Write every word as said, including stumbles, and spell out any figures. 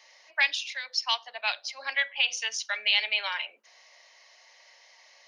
French troops halted about two hundred paces from the enemy line.